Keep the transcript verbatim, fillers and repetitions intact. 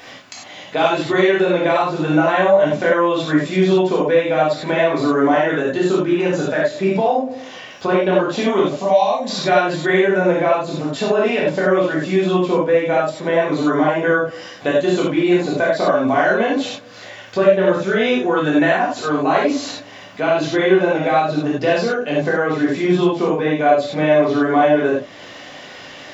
God is greater than the gods of the Nile, and Pharaoh's refusal to obey God's command was a reminder that disobedience affects people. Plague number two were the frogs. God is greater than the gods of fertility, and Pharaoh's refusal to obey God's command was a reminder that disobedience affects our environment. Plague number three were the gnats or lice. God is greater than the gods of the desert, and Pharaoh's refusal to obey God's command was a reminder that